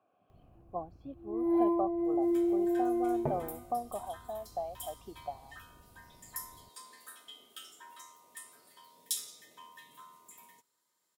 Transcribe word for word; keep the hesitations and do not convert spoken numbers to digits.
黃師傅去薄扶林背山灣道幫個後生仔睇鐵打。